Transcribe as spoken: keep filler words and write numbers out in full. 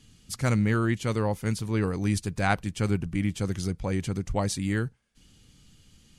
kind of mirror each other offensively, or at least adapt each other to beat each other because they play each other twice a year.